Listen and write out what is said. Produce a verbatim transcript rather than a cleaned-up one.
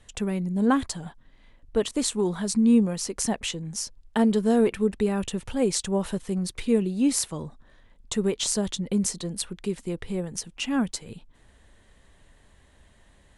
terrain in the latter, but this rule has numerous exceptions, and though it would be out of place to offer things purely useful, to which certain incidents would give the appearance of charity,